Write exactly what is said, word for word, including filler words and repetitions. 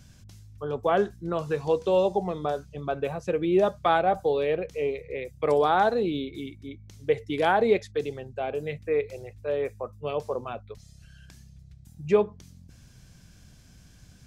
con lo cual nos dejó todo como en, ba en bandeja servida para poder eh, eh, probar y, y, y investigar y experimentar en este, en este for nuevo formato. Yo